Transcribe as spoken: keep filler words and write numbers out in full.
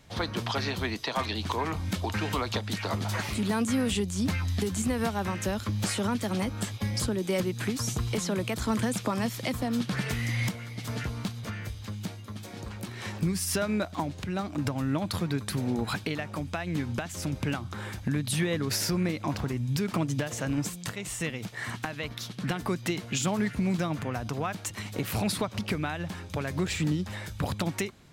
En fait, de préserver les terres agricoles autour de la capitale. Du lundi au jeudi, de dix-neuf heures à vingt heures, sur Internet, sur le D A B plus, et sur le quatre-vingt-treize virgule neuf F M. Nous sommes en plein dans l'entre-deux-tours et la campagne bat son plein. Le duel au sommet entre les deux candidats s'annonce très serré, avec d'un côté Jean-Luc Moudin pour la droite et François Piquemal pour la gauche unie pour tenter